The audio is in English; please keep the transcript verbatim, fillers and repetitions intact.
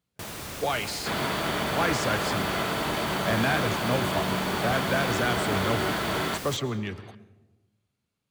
Twice. Twice I've seen that. And that is no fun. That, that is absolutely no fun. Especially when you're the